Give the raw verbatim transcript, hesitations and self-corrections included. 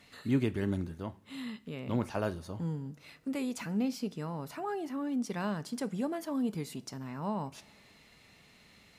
미국의 별명들도 예. 너무 달라져서. 음. 근데 이 장례식이요. 상황이 상황인지라 진짜 위험한 상황이 될 수 있잖아요.